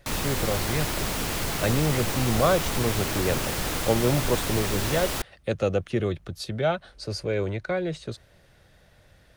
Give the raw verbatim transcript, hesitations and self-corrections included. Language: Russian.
всю эту разведку. Они уже понимают, что нужно клиентам. Он, ему просто нужно взять, это адаптировать под себя, со своей уникальностью.